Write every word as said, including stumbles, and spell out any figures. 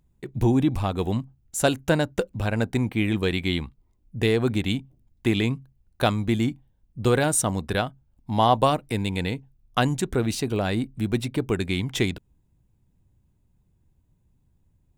ഭൂരിഭാഗവും സൽത്തനത്ത് ഭരണത്തിൻ കീഴിൽ വരികയും ദേവഗിരി, തിലിംഗ്, കമ്പിലി, ദൊരാസമുദ്ര, മാബാർ എന്നിങ്ങനെ അഞ്ച് പ്രവിശ്യകളായി വിഭജിക്കപ്പെടുകയും ചെയ്തു.